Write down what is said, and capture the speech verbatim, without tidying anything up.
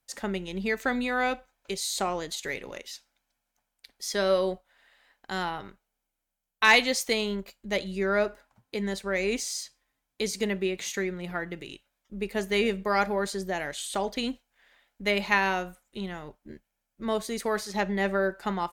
coming in here from Europe is solid straightaways. So, um, I just think that Europe in this race is going to be extremely hard to beat because they've brought horses that are salty. They have, you know, most of these horses have never come off